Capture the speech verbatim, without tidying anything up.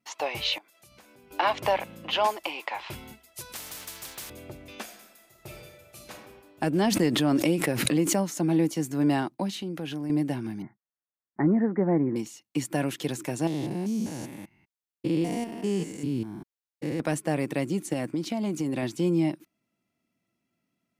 стоящим. Автор Джон Эйков. Однажды Джон Эйков летел в самолете с двумя очень пожилыми дамами. Они разговорились, и старушки рассказали. По старой традиции отмечали день рождения